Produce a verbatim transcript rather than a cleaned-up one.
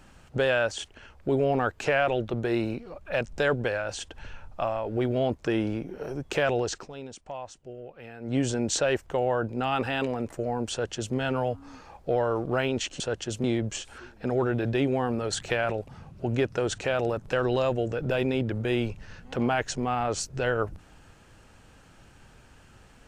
best. We want our cattle to be at their best. Uh, we want the, the cattle as clean as possible, and using safeguard non-handling forms such as mineral or range such as cubes in order to deworm those cattle will get those cattle at their level that they need to be to maximize their